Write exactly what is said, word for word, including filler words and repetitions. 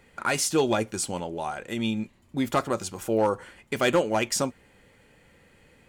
I still like this one a lot. I mean, we've talked about this before. If I don't like something,